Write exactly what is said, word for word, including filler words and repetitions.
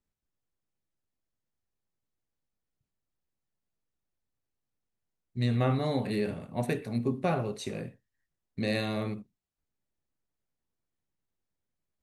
Mais maman, et euh, en fait, on peut pas le retirer. Mais euh,